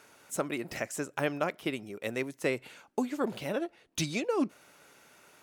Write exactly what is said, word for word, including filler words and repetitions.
somebody in Texas, I am not kidding you, and they would say, oh, you're from Canada? Do you know